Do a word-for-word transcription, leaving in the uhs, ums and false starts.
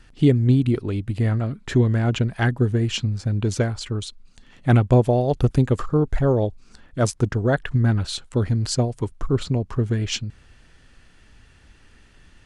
He immediately began to imagine aggravations and disasters, and above all to think of her peril as the direct menace for himself of personal privation.